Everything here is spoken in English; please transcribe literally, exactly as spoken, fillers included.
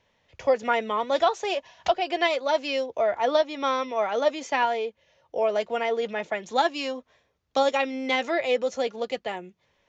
towards my mom. Like, I'll say, okay, good night, love you, or I love you, Mom, or I love you, Sally, or, like, when I leave my friends, love you, but, like, I'm never able to, like, look at them